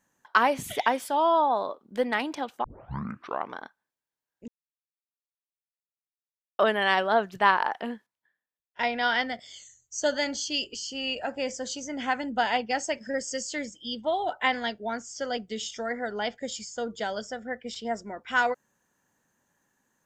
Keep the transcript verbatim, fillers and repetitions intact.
I, s- I saw the Nine-Tailed Fox drama. Oh, and I loved that. I know, and then, so then she she okay, so she's in heaven, but I guess like her sister's evil and like wants to like destroy her life because she's so jealous of her because she has more power.